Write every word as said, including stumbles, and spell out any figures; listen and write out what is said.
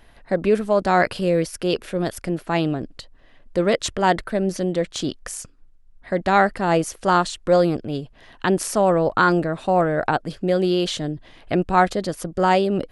Her beautiful dark hair escaped from its confinement. The rich blood crimsoned her cheeks. Her dark eyes flashed brilliantly, and sorrow, anger, horror at the humiliation imparted a sublime